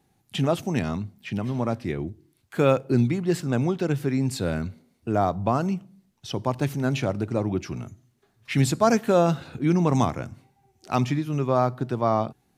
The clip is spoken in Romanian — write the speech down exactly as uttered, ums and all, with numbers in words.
Cineva spunea, și n-am numărat eu, că în Biblie sunt mai multe referințe la bani sau partea financiară decât la rugăciune. Și mi se pare că e un număr mare. Am citit undeva câteva